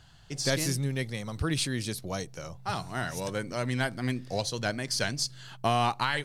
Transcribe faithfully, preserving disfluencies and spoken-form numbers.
It's That's skin? his new nickname. I'm pretty sure he's just white, though. Oh, all right. Well, then, I mean, that, I mean, also that makes sense. Uh, I